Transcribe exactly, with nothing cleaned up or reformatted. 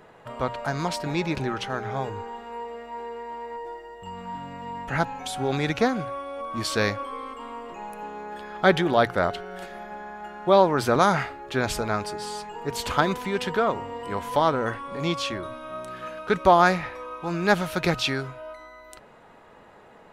but I must immediately return home. Perhaps we'll meet again, you say. I do like that. Well, Rosella, Janessa announces, it's time for you to go. Your father needs you. Goodbye. We'll never forget you.